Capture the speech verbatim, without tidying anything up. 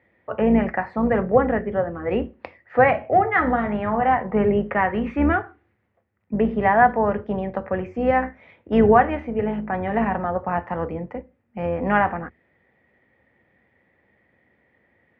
en el Casón del Buen Retiro de Madrid. Fue una maniobra delicadísima, vigilada por quinientos policías y guardias civiles españoles armados pues hasta los dientes. Eh, no era para nada.